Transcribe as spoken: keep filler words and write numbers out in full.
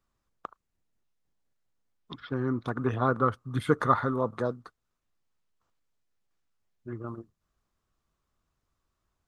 فهمتك. دي هذا دي فكرة حلوة بجد. دي جميل.